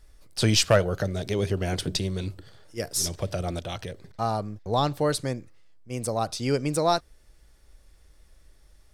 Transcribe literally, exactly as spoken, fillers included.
So you should probably work on that. Get with your management team and yes. you know, put that on the docket. Um, law enforcement means a lot to you. It means a lot